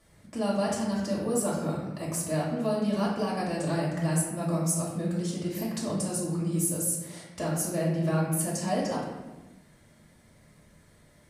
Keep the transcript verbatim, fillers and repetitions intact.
Klar weiter nach der Ursache. Experten wollen die Radlager der drei entgleisten Waggons auf mögliche Defekte untersuchen, hieß es. Dazu werden die Wagen zerteilt ab